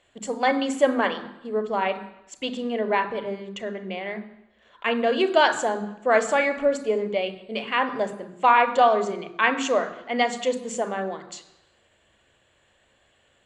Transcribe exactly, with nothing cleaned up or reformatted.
"To lend me some money," he replied, speaking in a rapid and determined manner. "I know you've got some, for I saw your purse the other day, and it hadn't less than five dollars in it, I'm sure, and that's just the sum I want."